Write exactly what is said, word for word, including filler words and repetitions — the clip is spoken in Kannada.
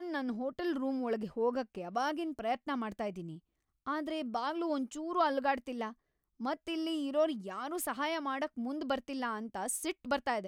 ನಾನ್ ನನ್ ಹೋಟೆಲ್ ರೂಮ್ ಒಳಗ್ ಹೋಗಕ್ಕೆ ಅವಾಗಿಂದ್ ಪ್ರಯತ್ನ ಮಾಡ್ತಾ ಇದೀನಿ, ಆದ್ರೆ ಬಾಗ್ಲು ಒಂಚೂರೂ ಅಲುಗಾಡ್ತಿಲ್ಲ ಮತ್ ಇಲ್ಲಿ ಇರೋರ್ ಯಾರೂ ಸಹಾಯ ಮಾಡಕ್ ಮುಂದ್ ಬರ್ತಿಲ್ಲ ಅಂತ ಸಿಟ್ಟ್ ಬರ್ತಾ ಇದೆ.